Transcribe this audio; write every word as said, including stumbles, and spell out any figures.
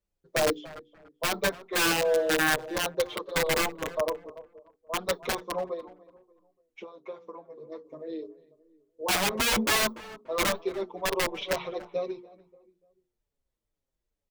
طيب. وعندك آه، في عندك شاطئ الغرام لو تعرفه، وعندك كهف رومل، شاطئ كهف رومل هناك جميل. وأهمهم بقى، أنا رحت هناك مرة ومش رايح هناك تاني.